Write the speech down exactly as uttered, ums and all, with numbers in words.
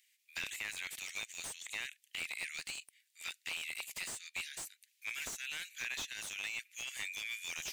برخی از رفتارهای پاسخگر غیر ارادی و غیر اکتسابی هستند. مثلا پرش عضله پا هنگام وارد